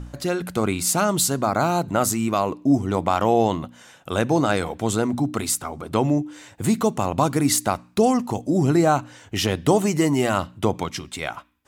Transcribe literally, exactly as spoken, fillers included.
ktorý sám seba rád nazýval uhľobarón, lebo na jeho pozemku pri stavbe domu vykopal bagrista toľko uhlia, že dovidenia do počutia.